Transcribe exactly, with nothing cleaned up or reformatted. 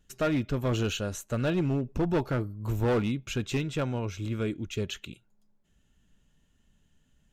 Stali towarzysze, stanęli mu po bokach gwoli przecięcia możliwej ucieczki.